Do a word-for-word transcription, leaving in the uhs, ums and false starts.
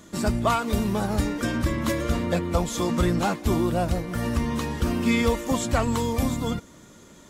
Do animal é tão sobrenatural que ofusca a luz do